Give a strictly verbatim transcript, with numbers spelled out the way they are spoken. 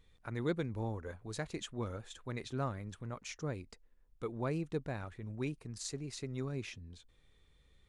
and the ribbon border was at its worst when its lines were not straight, but waved about in weak and silly sinuations.